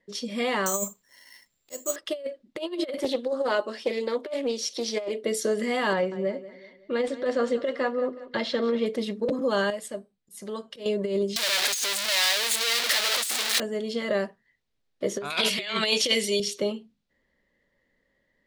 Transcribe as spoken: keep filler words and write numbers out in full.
Real. É porque tem um jeito de burlar, porque ele não permite que gere pessoas reais, né? Mas o pessoal sempre acaba achando um jeito de burlar essa, esse bloqueio dele de gerar pessoas reais e ele acaba conseguindo fazer ele gerar pessoas Ah, que sim. realmente existem.